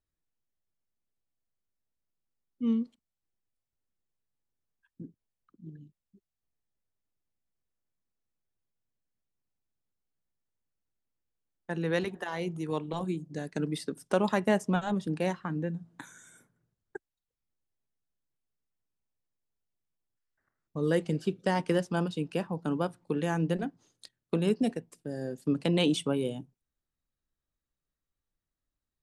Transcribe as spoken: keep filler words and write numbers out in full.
إمم. إمم. خلّي بالِك ده عادي والله، ده كانوا بيفطروا حاجة اسمها مشنكاح عندنا. والله كان في بتاعة كده اسمها مشنكاح، وكانوا بقى في الكلية عندنا، كليتنا كانت في في مكان نائي شوية يعني.